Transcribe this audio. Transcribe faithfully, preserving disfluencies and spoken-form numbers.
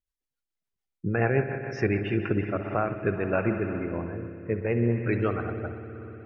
Meret si rifiuta di far parte della ribellione e venne imprigionata.